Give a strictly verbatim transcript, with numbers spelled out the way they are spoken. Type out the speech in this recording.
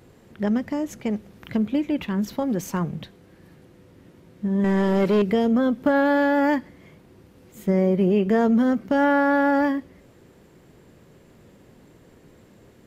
Gamakas can completely transform the sound. Re gama pa, sa re gama pa.